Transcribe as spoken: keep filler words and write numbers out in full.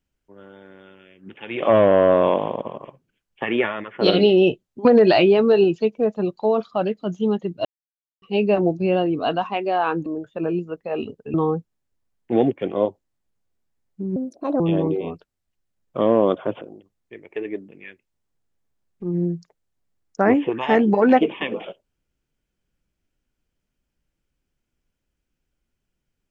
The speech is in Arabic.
آه، بطريقة سريعة مثلا. يعني من الأيام اللي فكرة القوة الخارقة دي ما تبقى حاجة مبهرة، يبقى ده حاجة عند من خلال الذكاء الاصطناعي. ممكن اه. مم. حلو الموضوع يعني ده. اه حاسس انه يبقى كده جدا يعني. مم. بس طيب بقى حلو، بقول اكيد لك. هيبقى